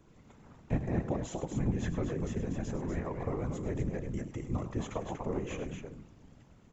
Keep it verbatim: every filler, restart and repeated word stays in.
At points of when this further incident has a rare occurrence, meaning that it did not disrupt operation.